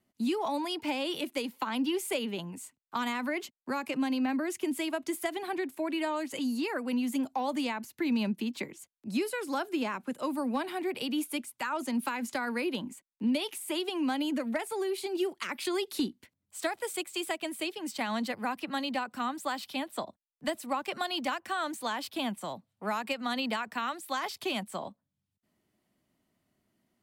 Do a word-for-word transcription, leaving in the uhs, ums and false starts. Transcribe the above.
You only pay if they find you savings. On average, Rocket Money members can save up to seven hundred forty dollars a year when using all the app's premium features. Users love the app with over one hundred eighty-six thousand five-star ratings. Make saving money the resolution you actually keep. Start the sixty-second savings challenge at rocketmoney.com slash cancel. That's rocketmoney.com slash cancel. rocketmoney.com slash cancel.